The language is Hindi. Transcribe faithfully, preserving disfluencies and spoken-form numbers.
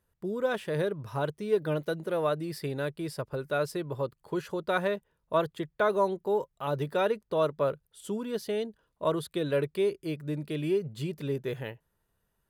पूरा शहर भारतीय गणतंत्रवादी सेना की सफलता से बहुत खुश होता है और चिट्टागोंग को आधिकारिक तौर पर सूर्य सेन और उसके लड़के एक दिन के लिए जीत लेते हैं।